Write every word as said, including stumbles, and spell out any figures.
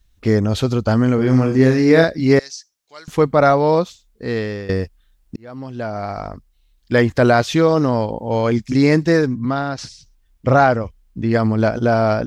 que nosotros también lo vivimos el día a día, y es, ¿cuál fue para vos, eh, digamos, la, la instalación o, o el cliente más raro, digamos, la, la,